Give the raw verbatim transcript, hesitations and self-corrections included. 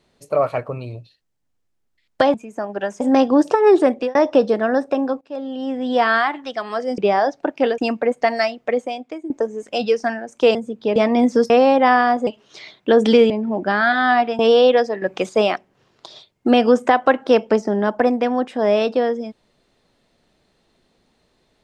es trabajar con niños. Pues sí, son groseros. Me gusta en el sentido de que yo no los tengo que lidiar, digamos, en criados, porque los siempre están ahí presentes, entonces ellos son los que ni siquiera en sus eras, eh, los lidian en jugar, en ceros o lo que sea. Me gusta porque pues uno aprende mucho de ellos.